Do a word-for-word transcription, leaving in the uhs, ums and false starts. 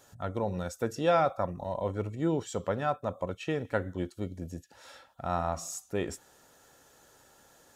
огромная статья, там овервью, все понятно, парачейн, как будет выглядеть а, стей...